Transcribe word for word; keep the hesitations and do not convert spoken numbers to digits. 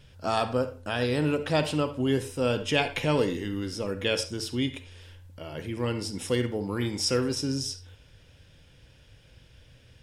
Uh, but I ended up catching up with uh, Jack Kelly, who is our guest this week. Uh, he runs Inflatable Marine Services.